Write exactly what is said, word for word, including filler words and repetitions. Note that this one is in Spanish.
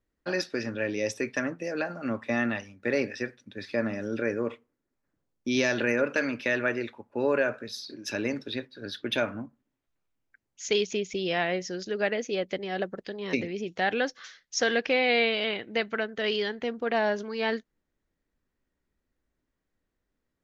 Pues en realidad estrictamente hablando no quedan ahí en Pereira, ¿cierto? Entonces quedan ahí alrededor. Y alrededor también queda el Valle del Cocora, pues el Salento, ¿cierto? ¿Has escuchado, no? Sí, sí, sí, a esos lugares sí he tenido la oportunidad de Sí. visitarlos, solo que de pronto he ido en temporadas muy altas